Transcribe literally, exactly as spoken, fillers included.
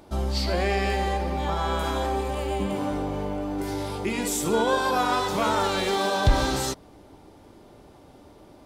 И слово Твое.